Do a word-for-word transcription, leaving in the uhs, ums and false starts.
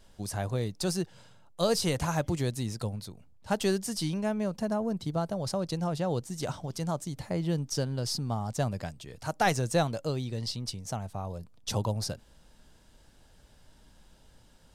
才会就是，而且他还不觉得自己是公主，他觉得自己应该没有太大问题吧？但我稍微检讨一下我自己啊，我检讨自己太认真了是吗？这样的感觉，他带着这样的恶意跟心情上来发文求公审。